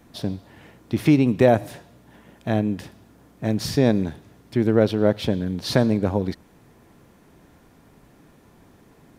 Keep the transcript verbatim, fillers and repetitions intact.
and defeating death and, and sin through the resurrection and sending the Holy Spirit.